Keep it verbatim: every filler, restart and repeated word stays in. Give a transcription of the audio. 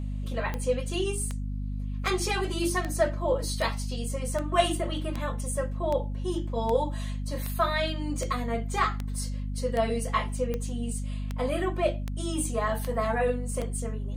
killer activities, and share with you some support strategies, so some ways that we can help to support people to find and adapt to those activities a little bit easier for their own sensory needs.